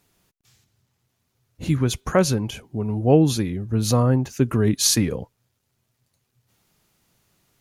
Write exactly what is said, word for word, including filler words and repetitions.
He was present when Wolsey resigned the Great Seal.